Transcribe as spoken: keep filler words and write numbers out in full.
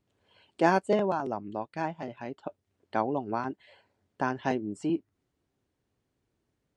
家姐話臨樂街係喺九龍灣，但係唔知